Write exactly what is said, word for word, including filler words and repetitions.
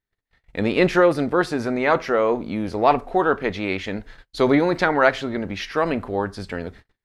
And the intros and verses in the outro use a lot of chord arpeggiation, so the only time we're actually going to be strumming chords is during the